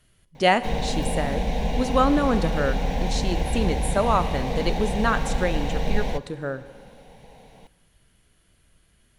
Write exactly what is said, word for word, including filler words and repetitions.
Death, she said, was well known to her, and she had seen it so often that it was not strange or fearful to her.